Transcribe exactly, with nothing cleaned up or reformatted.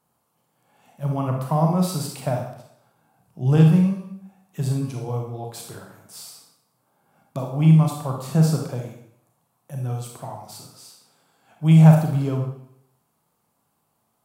And when a promise is kept, living is an enjoyable experience. But we must participate in those promises. We have to be